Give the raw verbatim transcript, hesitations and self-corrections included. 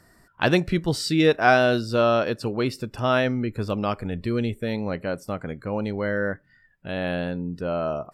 I think people see it as uh, it's a waste of time because I'm not going to do anything. Like, it's not going to go anywhere. And uh,